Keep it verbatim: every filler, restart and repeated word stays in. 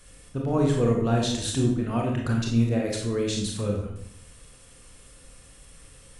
The boys were obliged to stoop in order to continue their explorations further.